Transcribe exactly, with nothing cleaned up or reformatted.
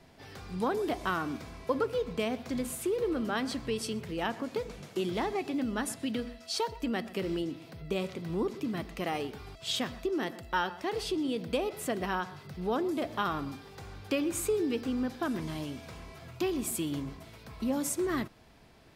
Wonder Arm ඔබගේ දෑත් තුළ සියලුම මාංශ පේශීන් ක්‍රියාකොට එල්ලා වැටෙන මස් පිඩු ශක්තිමත් කරමින් දෑත මූර්තිමත් කරයි. ශක්තිමත් ආකර්ශනීය දෑත් සඳහා Wonder Arm ටෙලිසීන් වෙතින්ම පමණයි. ටෙලිසීන් your smart